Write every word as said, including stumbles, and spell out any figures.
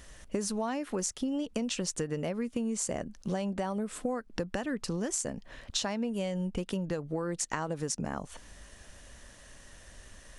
His wife was keenly interested in everything he said, laying down her fork the better to listen, chiming in, taking the words out of his mouth.